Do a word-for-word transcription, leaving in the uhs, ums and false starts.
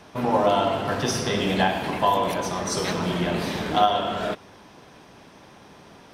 For uh, participating in that, for following us on social media. Uh,